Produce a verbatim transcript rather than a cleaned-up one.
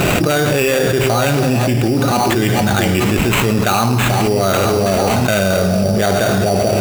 Wir fallen uns wie Blut abtöten eigentlich. Das ist so ein Darmspur. Ähm, ja, da, da,